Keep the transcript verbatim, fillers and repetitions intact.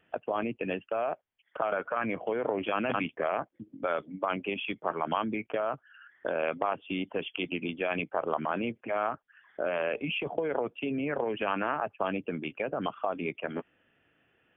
اتوانی تنستا کارەکانی خۆی ڕۆژانە بیکە بە بانکێشی پەرلەمان بیکە باسی تشکیلی لیجانی پەرلەمانی بکە ئیشی خۆی ڕۆتینی ڕۆژانە ئەتوانیتم بیکە ئەمە خاڵی یەکەم